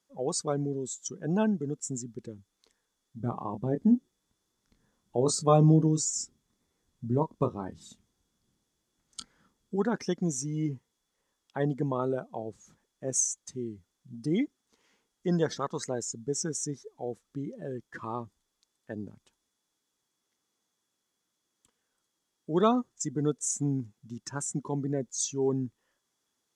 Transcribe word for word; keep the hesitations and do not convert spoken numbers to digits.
Auswahlmodus zu ändern, benutzen Sie bitte Bearbeiten, Auswahlmodus Blockbereich. Oder klicken Sie einige Male auf S T D in der Statusleiste, bis es sich auf B L K ändert. Oder Sie benutzen die Tastenkombination